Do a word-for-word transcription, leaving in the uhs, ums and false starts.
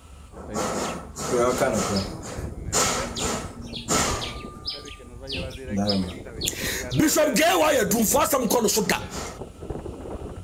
Cuidado acá, no, Bishop Gay, why you do fast? I'm calling Suta.